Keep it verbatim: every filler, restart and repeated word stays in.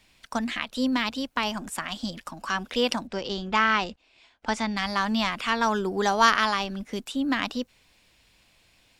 ค้นหาที่มาที่ไปของสาเหตุของความเครียดของตัวเองได้เพราะฉะนั้นแล้วเนี่ยถ้าเรารู้แล้วว่าอะไรมันคือที่มาที่